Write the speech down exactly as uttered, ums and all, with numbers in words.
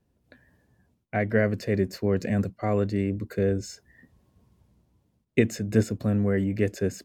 I gravitated towards anthropology because it's a discipline where you get to